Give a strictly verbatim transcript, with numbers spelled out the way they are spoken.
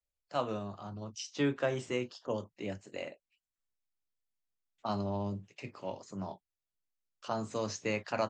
多分、あの、地中海性気候ってやつで、あの、結構その、乾燥してカラッ